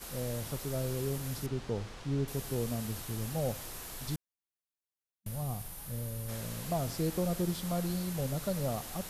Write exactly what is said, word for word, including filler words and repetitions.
えー、殺害を容認するということなんですけれども、実は、えーまあ、正当な取り締まりも中にはあっ